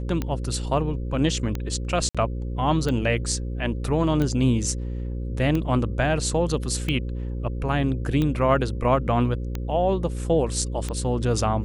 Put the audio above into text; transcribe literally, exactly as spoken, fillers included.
victim of this horrible punishment is trussed up, arms and legs, and thrown on his knees. Then on the bare soles of his feet, a pliant green rod is brought down with all the force of a soldier's arm.